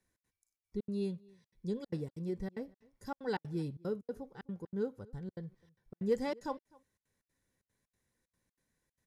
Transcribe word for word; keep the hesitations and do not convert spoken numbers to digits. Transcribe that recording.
Tuy nhiên, những lời dạy như thế không là gì đối với phúc âm của nước và Thánh Linh, và như thế không